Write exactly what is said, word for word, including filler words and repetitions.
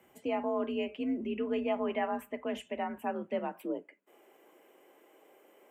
Abestiago horiekin diru gehiago irabazteko esperantza dute batzuek.